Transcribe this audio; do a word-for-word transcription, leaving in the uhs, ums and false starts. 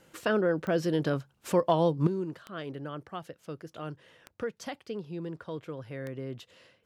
founder and president of For All Moonkind, a nonprofit focused on protecting human cultural heritage.